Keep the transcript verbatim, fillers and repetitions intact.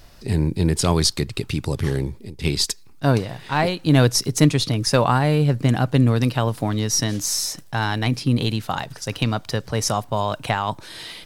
And and it's always good to get people up here and, and taste. Oh yeah, I you know it's it's interesting. So I have been up in Northern California since uh, nineteen eighty-five because I came up to play softball at Cal,